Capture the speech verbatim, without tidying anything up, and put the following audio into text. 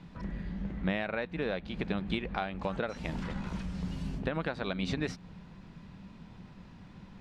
Me retiro de aquí que tengo que ir a encontrar gente. Tenemos que hacer la misión de